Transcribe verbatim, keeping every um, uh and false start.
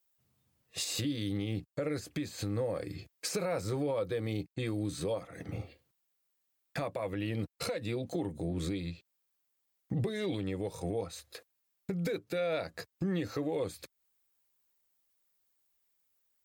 Синий, расписной, с разводами и узорами. А павлин ходил кургузый. Был у него хвост. Да так, не хвост,